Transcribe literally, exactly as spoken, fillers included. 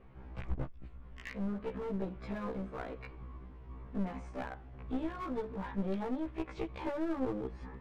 And look at my big toe is like messed up. Ew, Honey, I need to fix your toes.